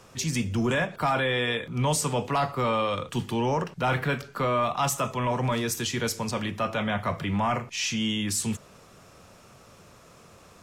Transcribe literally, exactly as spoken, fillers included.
Decizii dure, care nu o să vă placă tuturor, dar cred că asta până la urmă este și responsabilitatea mea ca primar și sunt